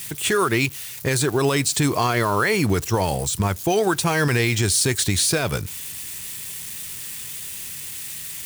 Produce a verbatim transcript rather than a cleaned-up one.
Security as it relates to I R A withdrawals. My full retirement age is sixty-seven.